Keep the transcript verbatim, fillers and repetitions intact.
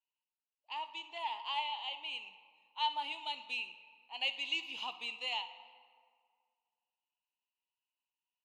I've been there. I, I mean, I'm a human being, and I believe you have been there.